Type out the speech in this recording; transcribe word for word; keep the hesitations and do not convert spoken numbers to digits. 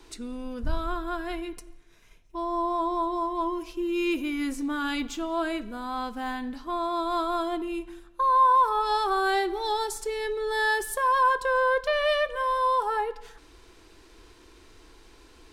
to light. Oh, he is my joy, love, and honey. I lost him last Saturday night.